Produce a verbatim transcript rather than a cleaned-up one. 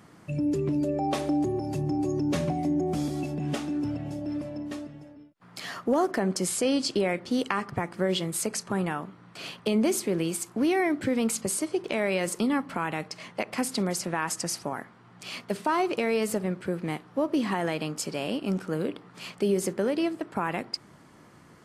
Welcome to Sage E R P A C P A C version six point oh. In this release, we are improving specific areas in our product that customers have asked us for. The five areas of improvement we'll be highlighting today include the usability of the product,